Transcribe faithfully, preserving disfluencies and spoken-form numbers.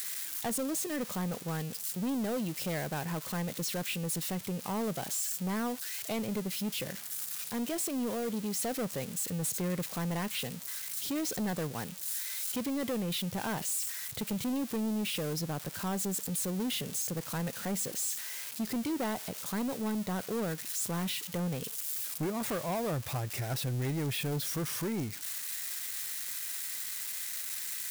As a listener to Climate One, we know you care about how climate disruption is affecting all of us, now and into the future. I'm guessing you already do several things in the spirit of climate action. Here's another one. Giving a donation to us to continue bringing you shows about the causes and solutions to the climate crisis. You can do that at climate one dot org slash donate. We offer all our podcasts and radio shows for free.